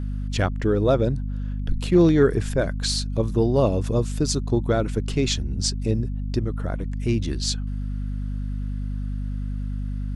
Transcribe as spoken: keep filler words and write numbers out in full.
Chapter eleven. Peculiar Effects of the Love of Physical Gratifications in Democratic Ages.